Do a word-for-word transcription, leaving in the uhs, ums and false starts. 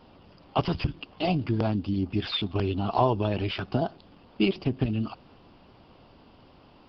Atatürk en güvendiği bir subayına, Albay Reşat'a bir tepenin